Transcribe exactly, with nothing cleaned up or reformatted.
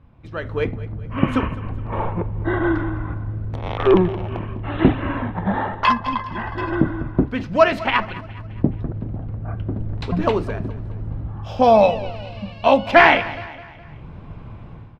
Right quick. So, bitch, what has happened? What the hell was that? Oh, okay.